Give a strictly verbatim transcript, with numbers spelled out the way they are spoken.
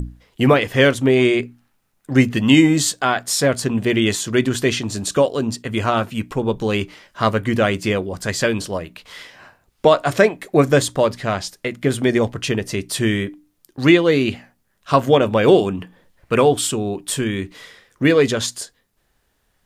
You might have heard me read the news at certain various radio stations in Scotland. If you have, you probably have a good idea what I sound like. But I think with this podcast, it gives me the opportunity to really have one of my own, but also to really just